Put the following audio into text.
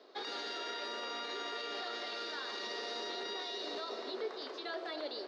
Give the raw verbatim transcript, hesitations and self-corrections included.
審査員の水木一郎さんより